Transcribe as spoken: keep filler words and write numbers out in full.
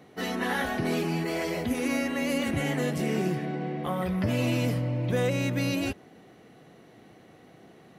I needed healing energy on me, baby.